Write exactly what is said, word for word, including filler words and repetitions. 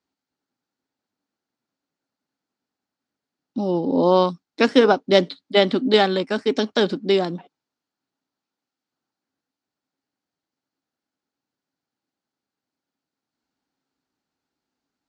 โอ้โฮ ก็คือแบบเดือน เดือนทุกเดือนเลย ก็คือต้องเติมทุกเดือน